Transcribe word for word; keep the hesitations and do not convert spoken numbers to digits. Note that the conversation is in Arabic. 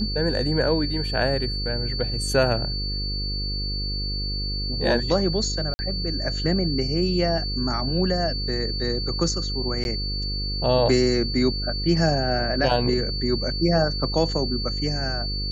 الافلام القديمه قوي دي مش عارف، مش بحسها يعني. والله بص، انا بحب الافلام اللي هي معموله ب... ب... بقصص وروايات. ب... اه بيبقى فيها لا يعني ب... بيبقى فيها ثقافه، وبيبقى فيها